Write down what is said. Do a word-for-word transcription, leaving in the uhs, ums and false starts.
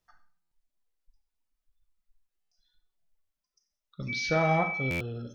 Comme ça, euh,